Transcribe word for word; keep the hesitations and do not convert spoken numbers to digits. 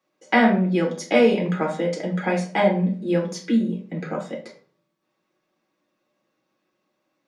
M yields A in profit and price N yields B in profit.